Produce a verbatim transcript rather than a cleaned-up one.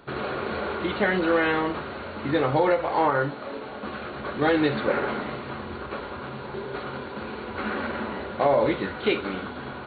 He turns around. He's going to hold up an arm. Run this way. Oh, he just kicked me.